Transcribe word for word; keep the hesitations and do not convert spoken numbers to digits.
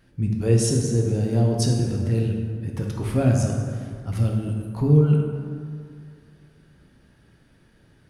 מתבאס על זה והיה רוצה לבטל את התקופה הזאת, אבל כל